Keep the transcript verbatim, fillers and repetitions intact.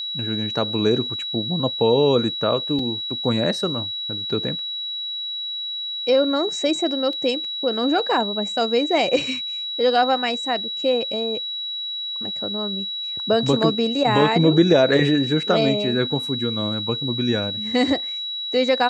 Um joguinho de tabuleiro, com, tipo Monopoly e tal. Tu, tu conhece ou não? É do teu tempo? Eu não sei se é do meu tempo, eu não jogava, mas talvez é. Eu jogava mais, sabe o quê? É, como é que é o nome? Banco Banco, Banco Imobiliário. Imobiliário, é ju- justamente, É, eu confundi o nome, é Banco Imobiliário. então eu jogava